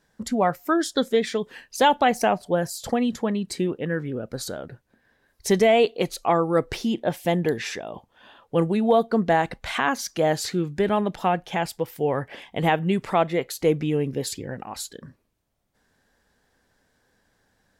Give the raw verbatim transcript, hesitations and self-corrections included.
to our first official South by Southwest twenty twenty-two interview episode. Today, it's our Repeat Offenders show, when we welcome back past guests who've been on the podcast before and have new projects debuting this year in Austin.